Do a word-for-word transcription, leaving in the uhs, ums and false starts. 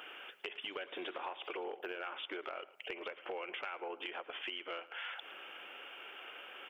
If you went into the hospital and it asked you about things like foreign travel, do you have a fever?